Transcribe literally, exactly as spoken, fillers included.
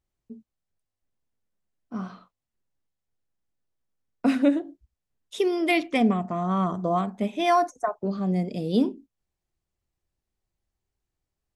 아, 힘들 때마다 너한테 헤어지자고 하는 애인?